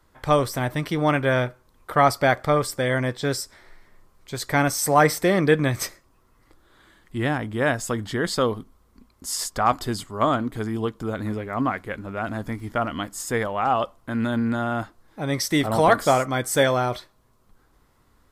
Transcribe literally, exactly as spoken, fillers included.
post, and I think he wanted to cross back post there, and it just just kind of sliced in, didn't it? Yeah, I guess. Like, Gerso stopped his run because he looked at that and he's like, I'm not getting to that, and I think he thought it might sail out, and then uh, I think Steve I Clark thought it might sail out.